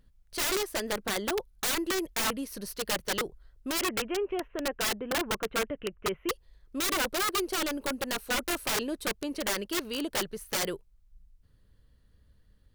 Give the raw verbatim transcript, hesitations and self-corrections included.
చాలా సందర్భాల్లో, online ID సృష్టికర్తలు మీరు డిజైన్ చేస్తున్న కార్డులో ఒక చోట క్లిక్ చేసి, మీరు ఉపయోగించాలనుకుంటున్న ఫోటో ఫైల్ను చొప్పించడానికి వీలు కల్పిస్తారు.